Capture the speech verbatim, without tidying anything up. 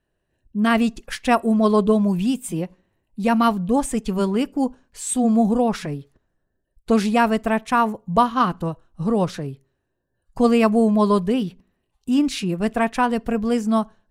Навіть ще у молодому віці я мав досить велику суму грошей. Тож я витрачав багато грошей. Коли я був молодий, інші витрачали приблизно